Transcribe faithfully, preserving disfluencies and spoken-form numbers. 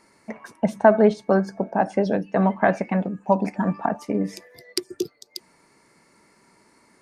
established political parties were the Democratic and Republican parties.